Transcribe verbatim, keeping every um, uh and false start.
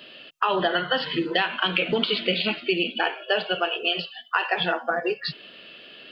Haurà de descriure en què consisteix l'activitat d'esdeveniments aquasofàrics.